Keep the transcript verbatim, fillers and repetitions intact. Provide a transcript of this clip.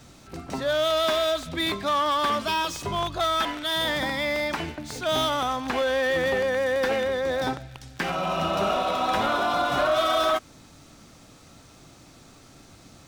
Just because I spoke her name somewhere. Oh.